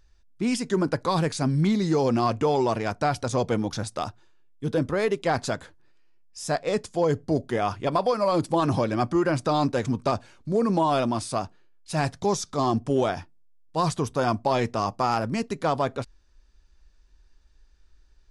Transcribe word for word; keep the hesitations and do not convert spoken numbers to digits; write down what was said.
viisikymmentäkahdeksan miljoonaa dollaria tästä sopimuksesta, joten Brady Tkachuk, sä et voi pukea, ja mä voin olla nyt vanhoille, mä pyydän sitä anteeksi, mutta mun maailmassa sä et koskaan pue vastustajan paitaa päälle. Miettikää vaikka